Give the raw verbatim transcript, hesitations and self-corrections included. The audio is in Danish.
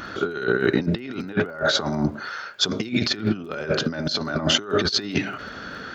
øh, en del netværk, som, som ikke tilbyder, at man som annoncør kan se